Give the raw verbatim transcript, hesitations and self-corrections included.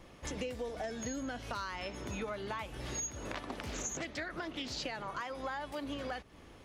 They will illumify your life. The Dirt Monkeys channel. I love when he lets